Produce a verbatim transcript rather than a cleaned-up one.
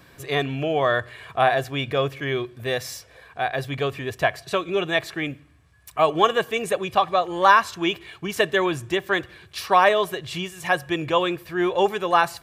and more uh, as we go through this uh, as we go through this text. So you can go to the next screen. Uh, one of the things that we talked about last week, we said there was different trials that Jesus has been going through over the last